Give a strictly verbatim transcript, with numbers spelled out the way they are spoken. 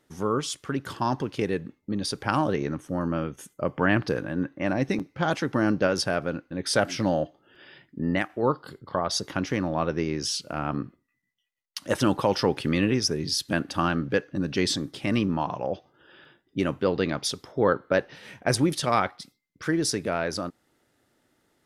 diverse, pretty complicated municipality in the form of, of Brampton. And, and I think Patrick Brown does have an, an exceptional network across the country in a lot of these um, ethnocultural communities that he's spent time a bit in the Jason Kenney model, you know, building up support. But as we've talked previously, guys, on